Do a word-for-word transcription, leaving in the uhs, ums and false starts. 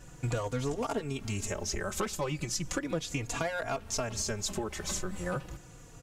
Bell, there's a lot of neat details here. First of all, you can see pretty much the entire outside of Sen's fortress from here.